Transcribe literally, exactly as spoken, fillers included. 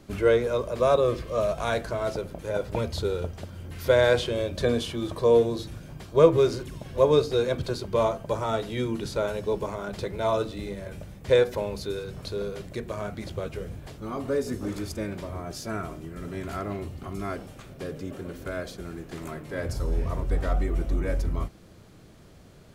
Dre, a, a lot of uh, icons have, have went to fashion, tennis shoes, clothes. What was what was the impetus about behind you deciding to go behind technology and headphones to, to get behind Beats by Dre? No, I'm basically just standing behind sound, you know what I mean? I don't, I'm not that deep into fashion or anything like that, so I don't think I'll be able to do that to my